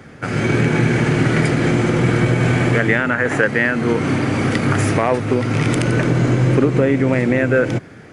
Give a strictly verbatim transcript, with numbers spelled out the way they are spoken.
Galeana recebendo asfalto, fruto aí de uma emenda